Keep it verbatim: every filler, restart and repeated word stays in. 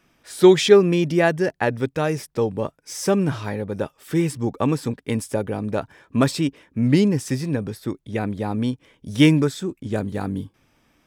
Social ꯃꯤꯗꯤꯌꯥꯗ advertise ꯇꯧꯕ ꯁꯝꯅ ꯍꯥꯏꯔꯕꯗ ꯐꯦꯁꯕꯨꯛ ꯑꯃꯁꯨꯡ ꯏꯟꯁꯇꯥꯒ꯭ꯔꯥꯝꯗ ꯃꯁꯤ ꯃꯤꯅ ꯁꯤꯖꯤꯟꯅꯕꯁꯨ ꯌꯥꯝ ꯌꯥꯝꯃꯤ ꯌꯦꯡꯕꯁꯨ ꯌꯥꯝ ꯌꯥꯝꯃꯤ꯫